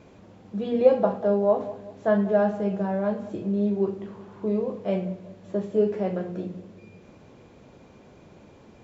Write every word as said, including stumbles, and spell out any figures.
William Butterworth Sandrasegaran Sidney Woodhull and Cecil Clementi